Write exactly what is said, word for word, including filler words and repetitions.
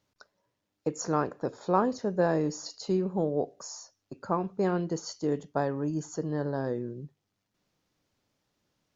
It's like the flight of those two hawks: it can't be understood by reason alone.